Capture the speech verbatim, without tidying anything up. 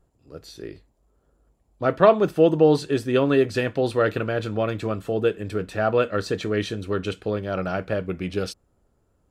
let's see. My problem with foldables is the only examples where I can imagine wanting to unfold it into a tablet are situations where just pulling out an iPad would be just